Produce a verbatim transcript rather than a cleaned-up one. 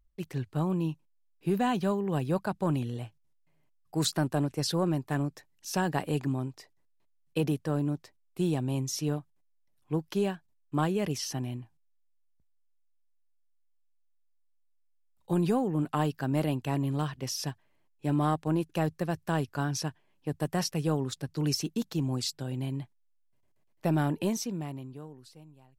Little Pony, hyvää joulua joka ponille. Kustantanut ja suomentanut Saga Egmont. Editoinut Tiia Mensio. Lukija Maija Rissanen. On joulun aika merenkäynnin lahdessa ja maaponit käyttävät taikaansa, jotta tästä joulusta tulisi ikimuistoinen. Tämä on ensimmäinen joulu sen jälkeen.